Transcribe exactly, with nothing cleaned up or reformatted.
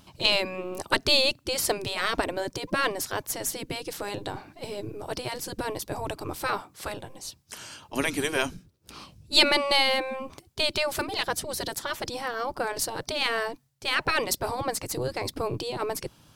Øhm, og det er ikke det, som vi arbejder med. Det er børnenes ret til at se begge forældre. Øhm, og det er altid børnenes behov, der kommer før forældrenes. Og hvordan kan det være? Jamen, øhm, det, det er jo Familieretshuset, der træffer de her afgørelser, og det er, det er børnenes behov, man skal tage udgangspunkt i, og man skal